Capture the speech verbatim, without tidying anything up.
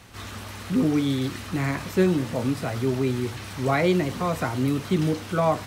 ยู วี นะฮะซึ่งผมใส่ ยู วี ไว้ในท่อสามนิ้วที่มุดลอด